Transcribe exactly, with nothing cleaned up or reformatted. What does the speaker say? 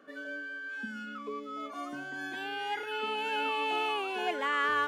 Dirilah